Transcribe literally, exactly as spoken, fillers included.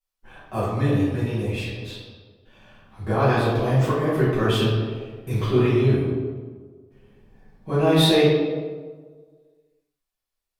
of many, many nations. God has a plan for every person, including you. When I say